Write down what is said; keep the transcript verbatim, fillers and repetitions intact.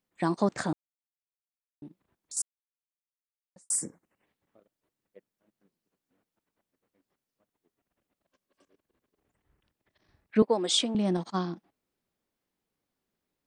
然后疼死。如果我们训练的话，